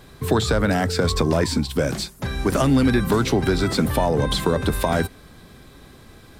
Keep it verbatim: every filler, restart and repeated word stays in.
twenty-four seven access to licensed vets with unlimited virtual visits and follow-ups for up to five